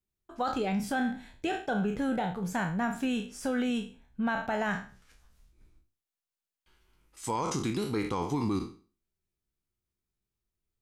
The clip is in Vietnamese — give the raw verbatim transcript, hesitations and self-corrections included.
Võ Thị Ánh Xuân tiếp Tổng Bí thư Đảng Cộng sản Nam Phi Soli Mapala. Phó Chủ tịch nước bày tỏ vui mừng